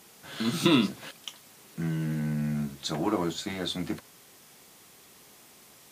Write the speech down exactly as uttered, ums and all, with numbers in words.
Mm, seguro que sí, es un tipo